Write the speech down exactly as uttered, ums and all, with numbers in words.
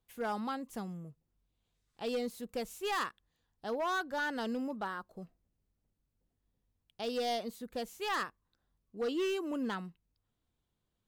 fra ɔmantam mu. Ɛyɛ nsu kɛse a ɛwɔ Ghana no mu baako. Ɛyɛ nsu kɛse a wɔyi mu nam.